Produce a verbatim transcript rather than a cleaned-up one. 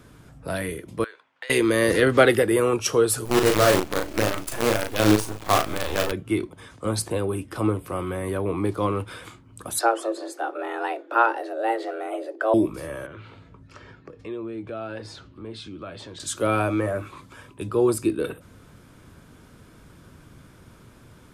Like, but hey, man, everybody got their own choice of who they like. But man, I'm telling y'all, y'all listen to Pop, man. Y'all get understand where he coming from, man. Y'all won't make all the substance and stuff, man. Like Pop is a legend, man. He's a goat, man. But anyway, guys, make sure you like, share, and subscribe, man. The goal is get the